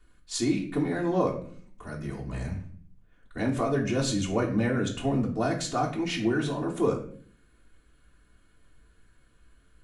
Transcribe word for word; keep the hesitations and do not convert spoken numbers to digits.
"See, come here and look," cried the old man. "Grandfather Jesse's white mare has torn the black stocking she wears on her foot."